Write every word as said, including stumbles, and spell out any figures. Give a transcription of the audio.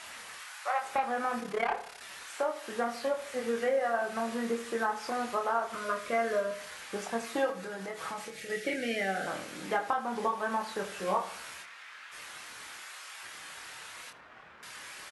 Voilà, c'est pas vraiment l'idéal. Sauf bien sûr si je vais euh, dans une destination voilà, dans laquelle euh, je serais sûre d'être en sécurité, mais il euh, n'y a pas d'endroit vraiment sûr, tu vois.